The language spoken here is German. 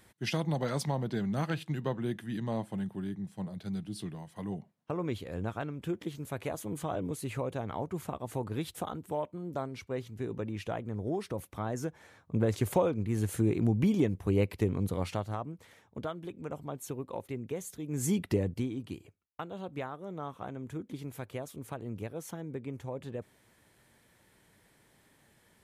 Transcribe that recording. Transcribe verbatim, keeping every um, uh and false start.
Wir starten aber erstmal mit dem Nachrichtenüberblick, wie immer von den Kollegen von Antenne Düsseldorf. Hallo. Hallo Michael, nach einem tödlichen Verkehrsunfall muss sich heute ein Autofahrer vor Gericht verantworten. Dann sprechen wir über die steigenden Rohstoffpreise und welche Folgen diese für Immobilienprojekte in unserer Stadt haben. Und dann blicken wir noch mal zurück auf den gestrigen Sieg der D E G. Anderthalb Jahre nach einem tödlichen Verkehrsunfall in Gerresheim beginnt heute der